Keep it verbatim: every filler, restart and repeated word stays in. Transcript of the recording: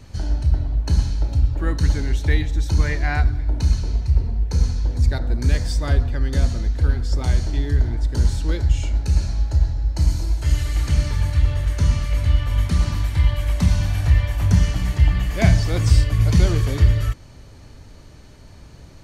ProPresenter stage display app. It's got the next slide coming up and the current slide here, and then it's going to switch. Yeah, so that's, that's everything.